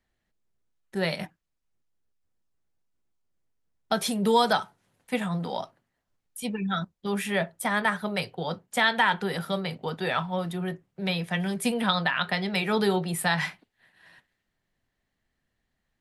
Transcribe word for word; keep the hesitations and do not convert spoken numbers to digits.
对，呃，挺多的，非常多，基本上都是加拿大和美国，加拿大队和美国队，然后就是每反正经常打，感觉每周都有比赛。